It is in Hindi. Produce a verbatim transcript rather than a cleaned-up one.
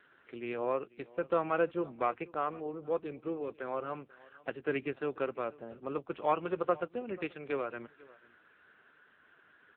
के लिए, और इससे तो हमारा जो बाकी काम वो भी बहुत इम्प्रूव होते हैं और हम अच्छे तरीके से वो कर पाते हैं। मतलब कुछ और मुझे बता सकते हैं मेडिटेशन के बारे में?